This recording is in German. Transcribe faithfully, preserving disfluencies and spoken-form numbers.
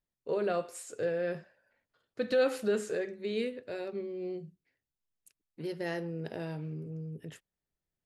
Urlaubsbedürfnis äh, Bedürfnis irgendwie. Ähm, wir werden ähm,